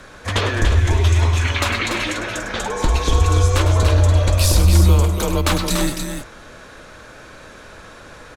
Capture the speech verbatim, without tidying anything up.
Qui se moule dans la beauté.